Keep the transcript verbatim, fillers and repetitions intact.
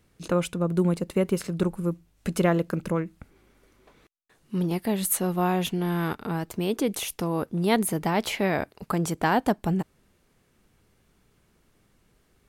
для того, чтобы обдумать ответ, если вдруг вы потеряли контроль? Мне кажется, важно отметить, что нет задачи у кандидата понравиться.